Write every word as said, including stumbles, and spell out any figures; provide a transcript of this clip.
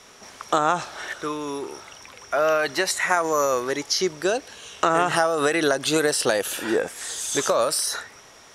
uh. to uh, just have a very cheap girl uh. and have a very luxurious life. Yes. Because